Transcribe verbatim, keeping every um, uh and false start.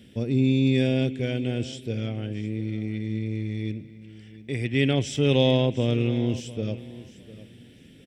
وإياك نستعين اهدنا الصراط المستقيم